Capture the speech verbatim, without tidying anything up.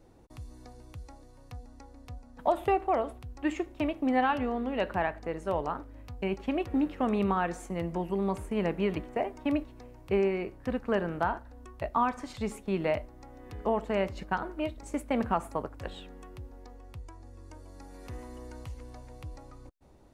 Osteoporoz, düşük kemik mineral yoğunluğuyla karakterize olan e, kemik mikromimarisinin bozulmasıyla birlikte kemik e, kırıklarında e, artış riskiyle ortaya çıkan bir sistemik hastalıktır.